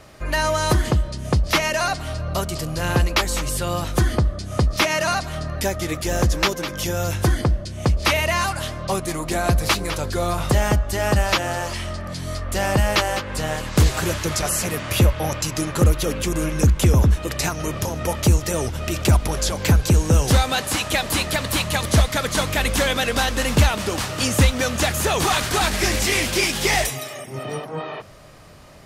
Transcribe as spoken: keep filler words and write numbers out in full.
Now I'm get up 어디든 나는 갈 수 있어 Get up 갈 길을 가지 모두 비켜 Get out 어디로 가든 신경 더 꺼 다다라라 다라라다 그랬던 자세를 펴 어디든 걸어 여유를 느껴 흙탕물 범벅 길도 비가 번쩍한 길로 드라마틱함 틱하면 틱하고 척하면 척하는 결말을 만드는 감독 인생 명작서 확확 끈질기게